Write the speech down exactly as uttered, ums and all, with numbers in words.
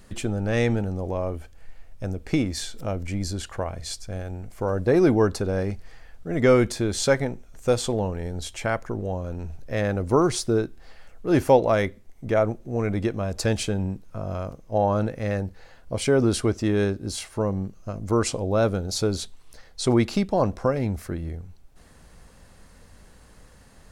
Each in the name and in the love and the peace of Jesus Christ. And for our daily word today, we're going to go to Second Thessalonians chapter one, and a verse that really felt like God wanted to get my attention uh, on, and I'll share this with you. It's from uh, verse eleven. It says, "So we keep on praying for you."